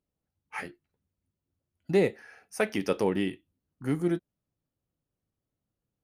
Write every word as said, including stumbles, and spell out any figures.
はい。で、さっき言った通り、Google